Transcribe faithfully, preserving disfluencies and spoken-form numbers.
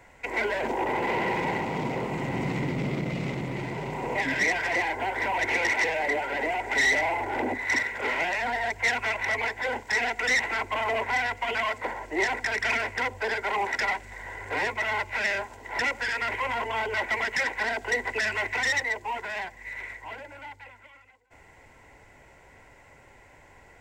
Ягорят, самочувствие, Ягорят, прием. Заявление Кедр, самочувствие отлично, продолжаю полет. Несколько растет перегрузка, вибрации. Все переношу нормально, самочувствие отличное, настроение бодрое.